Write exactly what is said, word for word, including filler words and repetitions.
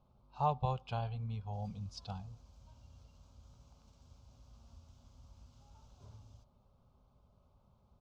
How about driving me home in style?